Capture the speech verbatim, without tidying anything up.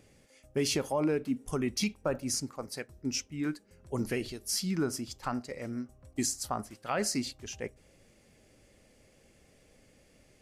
Welche Rolle die Politik bei diesen Konzepten spielt und welche Ziele sich Tante M bis zwanzig dreißig gesteckt